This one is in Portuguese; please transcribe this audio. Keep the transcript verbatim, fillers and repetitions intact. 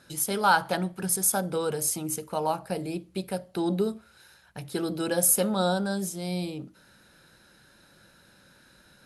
de, sei lá, até no processador, assim, você coloca ali, pica tudo, aquilo dura semanas e